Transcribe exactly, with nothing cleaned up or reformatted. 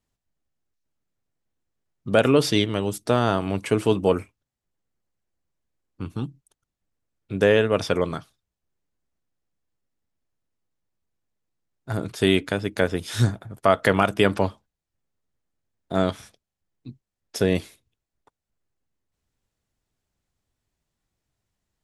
Verlo sí, me gusta mucho el fútbol. Ujú. Del Barcelona. Ah, sí, casi, casi. Para quemar tiempo. Ah, sí.